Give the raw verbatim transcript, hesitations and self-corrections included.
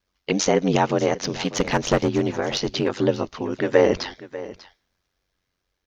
Im selben Jahr wurde er zum Vizekanzler der University of Liverpool gewählt.